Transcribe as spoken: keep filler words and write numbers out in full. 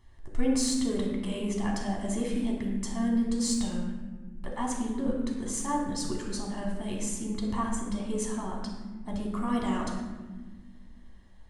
The prince stood and gazed at her as if he had been turned into stone, but as he looked, the sadness which was on her face seemed to pass into his heart, and he cried out,